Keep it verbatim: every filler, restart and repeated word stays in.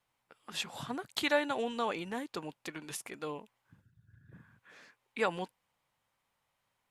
私、お花嫌いな女はいないと思ってるんですけど、いや、も、